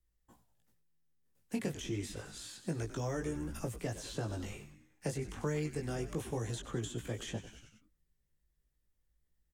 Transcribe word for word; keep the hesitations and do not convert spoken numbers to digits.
Think of Jesus in the Garden of Gethsemane as he prayed the night before his crucifixion.